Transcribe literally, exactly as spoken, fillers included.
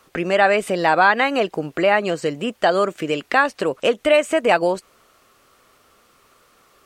Primera vez en La Habana en el cumpleaños del dictador Fidel Castro, el trece de agosto.